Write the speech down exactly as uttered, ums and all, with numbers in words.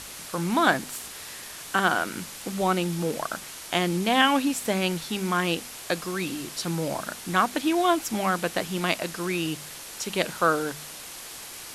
for months, um, wanting more. And now he's saying he might agree to more. Not that he wants more, but that he might agree to get her